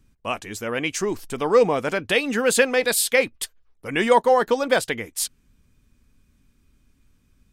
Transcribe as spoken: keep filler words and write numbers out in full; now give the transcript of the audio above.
But is there any truth to the rumor that a dangerous inmate escaped? The New York Oracle investigates.